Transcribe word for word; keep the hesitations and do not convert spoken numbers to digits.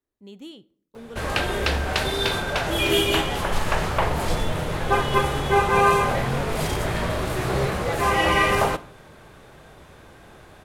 நிதி உங்களுக்கு